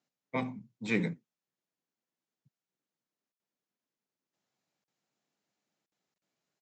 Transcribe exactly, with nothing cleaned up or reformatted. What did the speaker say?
Hum, diga.